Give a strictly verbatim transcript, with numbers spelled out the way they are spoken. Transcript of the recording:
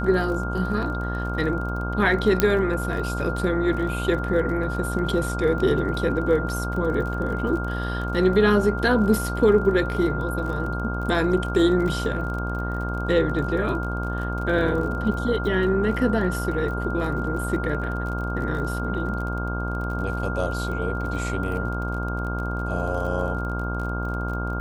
biraz daha hani fark ediyorum mesela işte atıyorum yürüyüş yapıyorum, nefesim kesiliyor diyelim ki ya da böyle bir spor yapıyorum. Hani birazcık daha bu sporu bırakayım o zaman. Benlik değilmiş ya evriliyor. Ee, peki yani ne kadar süre kullandın sigara? Yani öyle sorayım. Ne kadar süre? Bir düşüneyim. Aa,